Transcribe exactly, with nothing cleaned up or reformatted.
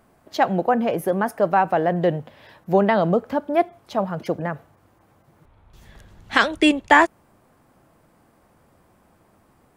trọng mối quan hệ giữa Moscow và London, vốn đang ở mức thấp nhất trong hàng chục năm. Hãng tin tát